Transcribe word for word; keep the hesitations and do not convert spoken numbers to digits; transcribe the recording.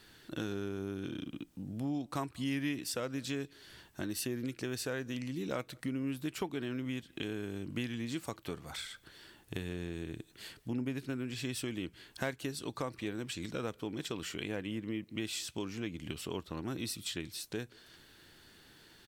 Ee, bu kamp yeri sadece hani serinlikle vesaire de ilgili değil, artık günümüzde çok önemli bir e, belirleyici faktör var. Ee, bunu belirtmeden önce şey söyleyeyim. Herkes o kamp yerine bir şekilde adapte olmaya çalışıyor. Yani yirmi beş sporcuyla gidiliyorsa ortalama İsviçre'de